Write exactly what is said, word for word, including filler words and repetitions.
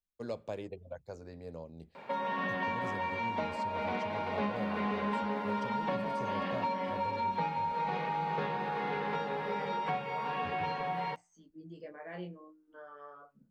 Quello a Parete che era a casa dei miei nonni. Ecco, per esempio, noi possiamo farci proprio la prova su cioè noi forse in realtà la cosa che mh. Eh sì, quindi che magari non